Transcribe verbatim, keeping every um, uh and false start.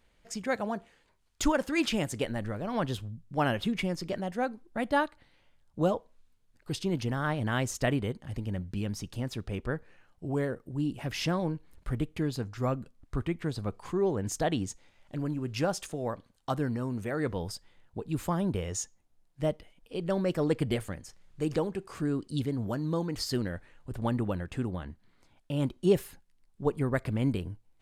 drug. I want two out of three chance of getting that drug. I don't want just one out of two chance of getting that drug. Right, Doc? Well, Christina Janai and I studied it, I think in a B M C Cancer paper, where we have shown predictors of drug, predictors of accrual in studies. And when you adjust for other known variables, what you find is that it don't make a lick of difference. They don't accrue even one moment sooner with one to one or two to one. And if what you're recommending